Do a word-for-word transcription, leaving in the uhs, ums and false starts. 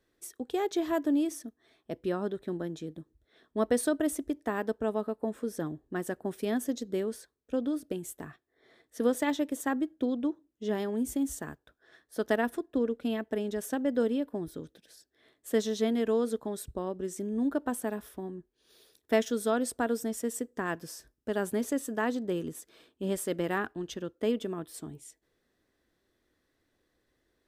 O que há de errado nisso? É pior do que um bandido. Uma pessoa precipitada provoca confusão, mas a confiança de Deus produz bem-estar. Se você acha que sabe tudo, já é um insensato. Só terá futuro quem aprende a sabedoria com os outros. Seja generoso com os pobres e nunca passará fome. Feche os olhos para os necessitados, pelas necessidades deles, e receberá um tiroteio de maldições.